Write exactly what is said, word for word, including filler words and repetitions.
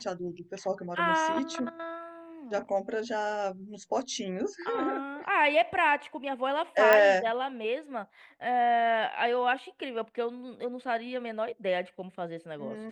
do, do pessoal que mora no sítio, já Ah, compra já nos potinhos. ah, ah, e é prático. Minha avó, ela faz É, ela mesma. É, aí eu acho incrível, porque eu, não- eu não sabia a menor ideia de como fazer esse negócio. hum,